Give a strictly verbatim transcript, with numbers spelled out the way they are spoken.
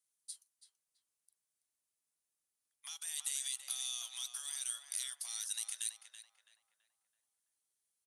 My bad, David. Uh, my girl had her AirPods and they connected.